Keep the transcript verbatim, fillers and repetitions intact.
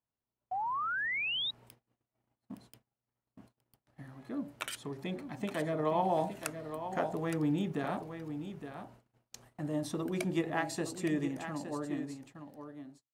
There we go. So we think I think I got it all, I got it all cut the way we need that. The way we need that. And then so that we can get access to the internal organs.